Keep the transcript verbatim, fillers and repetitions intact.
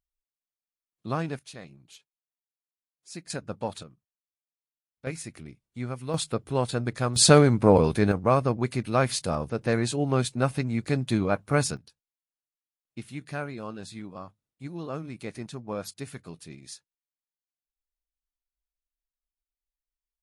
Line of change. six at the bottom. Basically, you have lost the plot and become so embroiled in a rather wicked lifestyle that there is almost nothing you can do at present. If you carry on as you are, you will only get into worse difficulties.